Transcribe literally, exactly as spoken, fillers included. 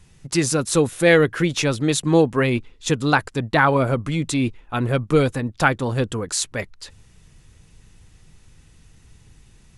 It is that so fair a creature as Miss Mowbray should lack the dower her beauty and her birth entitle her to expect.